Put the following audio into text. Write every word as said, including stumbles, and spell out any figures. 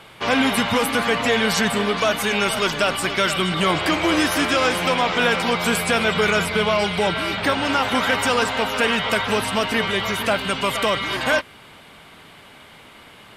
А люди просто хотели жить, улыбаться и наслаждаться каждым днем. Кому не сиделось дома, блять, лучше стены бы разбивал лбом. Кому нахуй хотелось повторить, так вот смотри, блять, и ставь на повтор.